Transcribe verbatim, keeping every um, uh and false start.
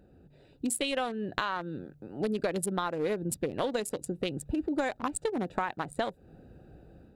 You see it on um, when you go to Zomato, Urban Spoon, all those sorts of things. People go, I still want to try it myself.